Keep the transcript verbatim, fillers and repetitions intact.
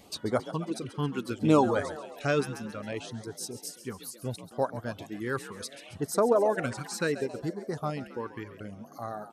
We got hundreds and hundreds of no way, thousands in donations. It's it's you know it's the most important event of the year for us. It's so well organised. I have to say that the people behind Board B O Doom are